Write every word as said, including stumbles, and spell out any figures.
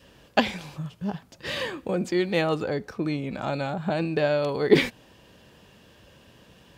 I love that. Once your nails are clean on a hundo, or